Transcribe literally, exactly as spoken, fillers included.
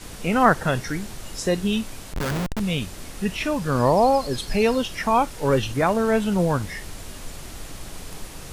"In our country," said he, turning to me, "the children are all as pale as chalk or as yaller as an orange."